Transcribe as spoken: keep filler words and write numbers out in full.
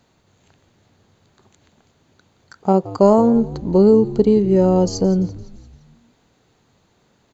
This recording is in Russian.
аккаунт был привязан